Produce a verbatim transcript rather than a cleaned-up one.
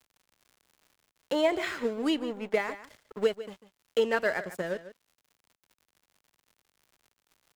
And we will be back with another episode